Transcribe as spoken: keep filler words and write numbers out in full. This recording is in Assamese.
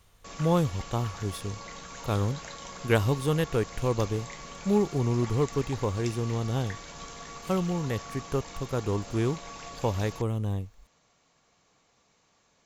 মই হতাশ হৈছোঁ কাৰণ গ্ৰাহকজনে তথ্যৰ বাবে মোৰ অনুৰোধৰ প্ৰতি সঁহাৰি জনোৱা নাই আৰু মোৰ নেতৃত্বত থকা দলটোৱেও সহায় কৰা নাই।